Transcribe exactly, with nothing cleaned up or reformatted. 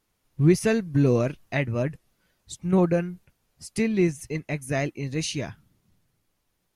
Whistle-blower Edward Snowden still lives in exile in Russia.